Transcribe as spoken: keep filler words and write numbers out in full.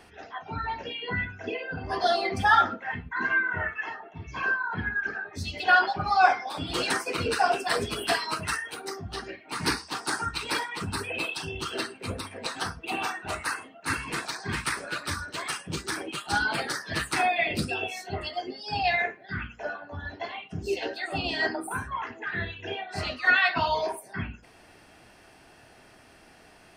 Wiggle your tongue. Shake it on the floor. Only your tippy toe touches down. Uh, let's turn. Shake it in the air. Shake your hands. Shake your eyeballs.